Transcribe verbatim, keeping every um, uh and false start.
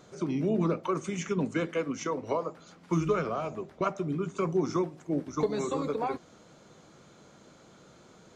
Um murro, né? Quando finge que não vê, cai no chão, rola pros dois lados. Quatro minutos, estragou o jogo. O jogo Começou muito mal.